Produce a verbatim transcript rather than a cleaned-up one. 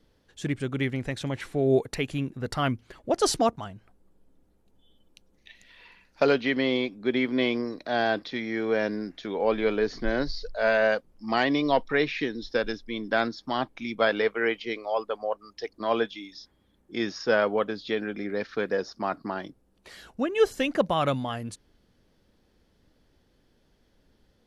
Sudipta, good evening. Thanks so much for taking the time. What's a smart mine? Hello, Jimmy. Good evening uh, to you and to all your listeners. Uh, mining operations that has been done smartly by leveraging all the modern technologies is uh, what is generally referred as smart mine. When you think about a mine,